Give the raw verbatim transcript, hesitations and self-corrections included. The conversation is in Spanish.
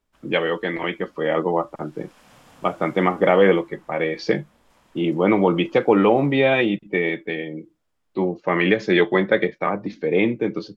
ya veo que no y que fue algo bastante, bastante más grave de lo que parece. Y bueno, volviste a Colombia y te, te- tu familia se dio cuenta que estabas diferente, entonces